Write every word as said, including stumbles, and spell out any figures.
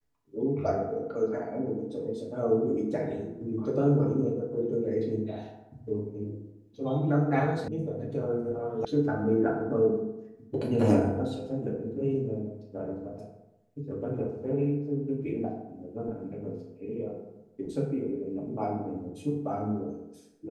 Đúng là cái cơ thể của mình sẽ sẽ hơi bị chạy vì cho tới bảy người tôi tôi nghĩ thì thì thì cái bóng đá đá nó sẽ biết là nó chơi ờ, cái phạm vi rộng hơn, cũng như là nó sẽ có những cái ờ, gọi là cái sự có được cái cái, cái chuyển động nó làm cho mình sẽ ờ, kiểm soát, ví dụ như là nhóm ba người, suốt ba người